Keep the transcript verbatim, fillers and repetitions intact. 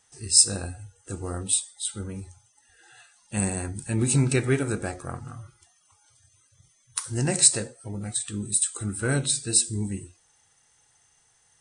is uh, the worms swimming. Um, and we can get rid of the background now. And the next step I would like to do is to convert this movie